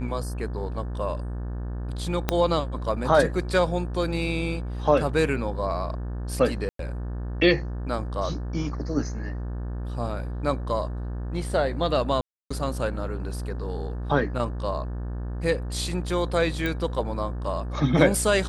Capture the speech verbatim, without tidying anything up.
ますけど、なんかうちの子はなんかめちゃくちゃ本当に食べるのが好きで、はいはい、えなんかいいことですね。はい、なんかにさい、まだまあさんさいになるんですけど、はい、なんかへ身長体重とかもなんかよんさい